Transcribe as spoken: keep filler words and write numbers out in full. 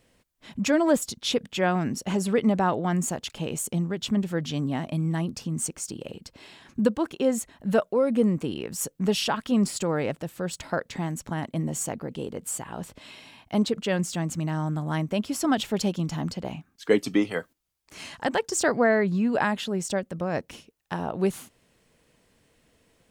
Journalist Chip Jones has written about one such case in Richmond, Virginia in nineteen sixty-eight. The book is The Organ Thieves, the shocking story of the first heart transplant in the segregated South. And Chip Jones joins me now on the line. Thank you so much for taking time today. It's great to be here. I'd like to start where you actually start the book, uh, with